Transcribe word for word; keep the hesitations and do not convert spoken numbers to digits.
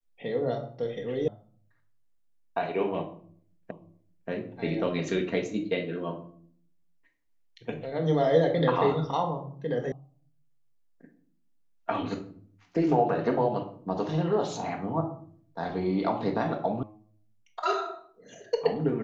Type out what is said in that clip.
Hiểu rồi, tôi hiểu ý. Phải đúng không? Đấy thì tôi À, ngày xưa case y chang vậy đúng không? nhưng mà ý là cái đề thi nó À, khó không? Cái đề thi. ừ, cái môn này là cái môn mà mà tôi thấy nó rất là xàm luôn á. Tại vì ông thầy tám là ông ông đưa